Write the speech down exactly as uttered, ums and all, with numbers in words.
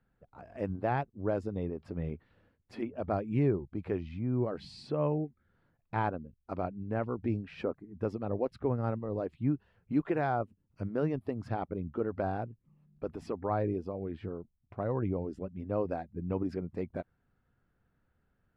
And that resonated to me to, about you, because you are so adamant about never being shook. It doesn't matter what's going on in your life. You you could have a million things happening, good or bad, but the sobriety is always your priority. You always let me know that, that nobody's going to take that.